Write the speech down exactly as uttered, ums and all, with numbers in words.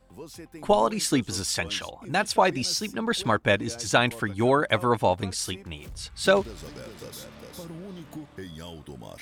Quality sleep is essential, and that's why the Sleep Number Smart Bed is designed for your ever-evolving sleep needs. So,